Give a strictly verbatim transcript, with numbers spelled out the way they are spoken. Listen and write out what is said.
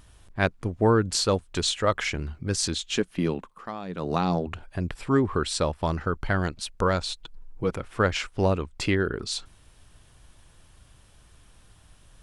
At the word self-destruction, Missus Chiffield cried aloud and threw herself on her parent's breast with a fresh flood of tears.